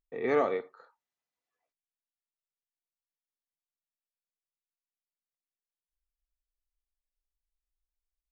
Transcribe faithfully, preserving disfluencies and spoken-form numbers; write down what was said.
ايه رأيك؟